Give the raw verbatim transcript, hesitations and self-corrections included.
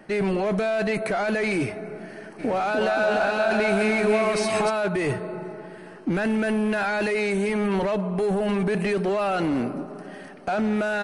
وبارك عليه وعلى آله وأصحابه من من عليهم ربهم بالرضوان. أما